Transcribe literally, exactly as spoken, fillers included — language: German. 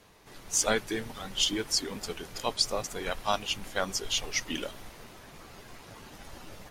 Seitdem rangiert sie unter den Topstars der japanischen Fernsehschauspieler.